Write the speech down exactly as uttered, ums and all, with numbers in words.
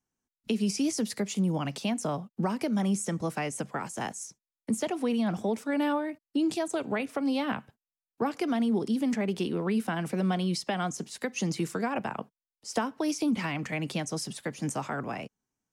If you see a subscription you want to cancel, Rocket Money simplifies the process. Instead of waiting on hold for an hour, you can cancel it right from the app. Rocket Money will even try to get you a refund for the money you spent on subscriptions you forgot about. Stop wasting time trying to cancel subscriptions the hard way.